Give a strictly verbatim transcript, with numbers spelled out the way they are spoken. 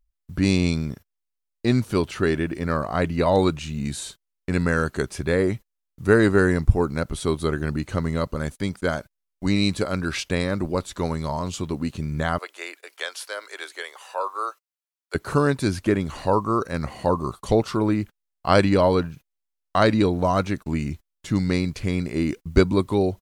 being infiltrated in our ideologies in America today. Very, very important episodes that are going to be coming up, and I think that we need to understand what's going on so that we can navigate against them. It is getting harder. The current is getting harder and harder culturally, ideolog- ideologically, to maintain a biblical